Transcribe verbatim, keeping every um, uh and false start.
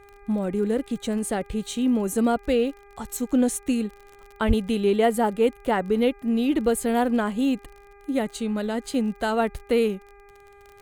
Modular किचनसाठीची मोजमापे अचूक नसतील आणि दिलेल्या जागेत कॅबिनेट नीट बसणार नाहीत याची मला चिंता वाटते.